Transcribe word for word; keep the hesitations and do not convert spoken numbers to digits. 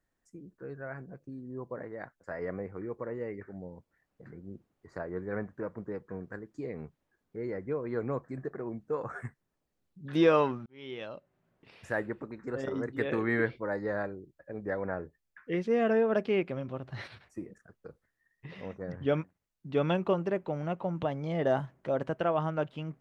Sí, estoy trabajando aquí, vivo por allá. O sea, ella me dijo, vivo por allá, y yo como, "Eleni", o sea, yo literalmente estuve a punto de preguntarle quién. Y ella, yo, y yo, no, ¿quién te preguntó? Dios mío. O sea, yo porque quiero Ay, saber que tú yo- vives por allá al, al diagonal. Y sí, ahora vivo por aquí, ¿qué me importa? Sí, exacto. Como que, Yo, yo me encontré con una compañera que ahora está trabajando aquí en